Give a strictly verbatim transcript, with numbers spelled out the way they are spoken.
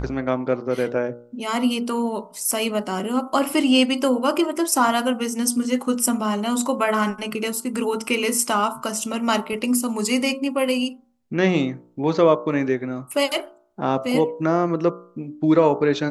में काम करता रहता है। यार ये तो सही बता रहे हो आप। और फिर ये भी तो होगा कि मतलब सारा अगर बिजनेस मुझे खुद संभालना है, उसको बढ़ाने के लिए, उसकी ग्रोथ के लिए स्टाफ, कस्टमर, मार्केटिंग सब मुझे ही देखनी पड़ेगी। नहीं, वो सब आपको नहीं देखना। फिर आपको फिर अपना मतलब पूरा ऑपरेशन